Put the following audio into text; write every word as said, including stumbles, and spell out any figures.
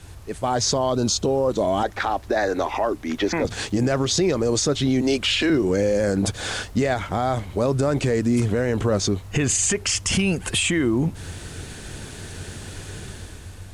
If I saw it in stores, oh, I'd cop that in a heartbeat just because mm. you never see them. It was such a unique shoe. And, yeah, uh, well done, K D. Very impressive. His sixteenth shoe